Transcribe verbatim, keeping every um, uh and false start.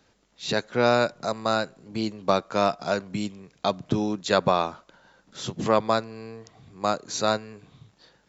Shaikh Ahmad Bin Bakar Bin Abdullah Jabbar Suratman Markasan